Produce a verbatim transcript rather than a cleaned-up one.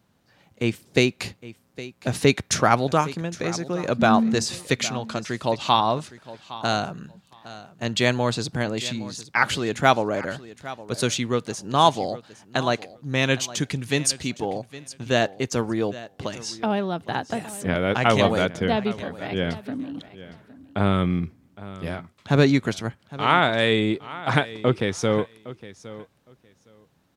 a fake a fake a fake travel document fake travel basically document. about mm-hmm. this fictional about country this called Hav. Um, Um, and Jan Moore says apparently Jan she's says actually a travel writer, a travel but so she wrote this novel, wrote this novel and like managed and, like, to convince managed people, to convince people that it's a real place. Oh, I love that. That's yeah, that, I, I love wait. that too. That'd be perfect yeah. for me. Yeah. Um, um, yeah. How about you, Christopher? How about I, you? I okay, so okay, so okay, so